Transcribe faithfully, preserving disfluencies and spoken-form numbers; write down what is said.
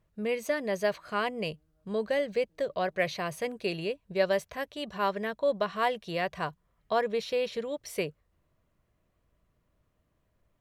मिर्ज़ा नज़फ़ खान ने मुगल वित्त और प्रशासन के लिए व्यवस्था की भावना को बहाल किया था और विशेष रूप से